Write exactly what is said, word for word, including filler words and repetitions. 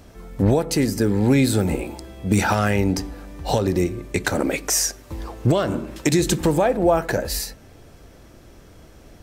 What is the reasoning behind holiday economics? One, it is to provide workers